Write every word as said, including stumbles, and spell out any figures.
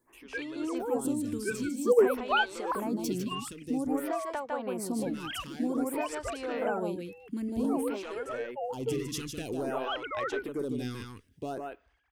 I didn't jump that well. I jumped a good amount, but